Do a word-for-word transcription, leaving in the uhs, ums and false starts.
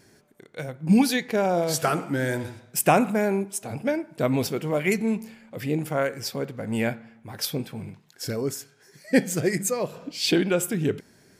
äh, Musiker. Stuntman. Stuntman, Stuntman, da muss man drüber reden. Auf jeden Fall ist heute bei mir Max von Thun. Servus, sag ich jetzt auch. Schön, dass du hier bist.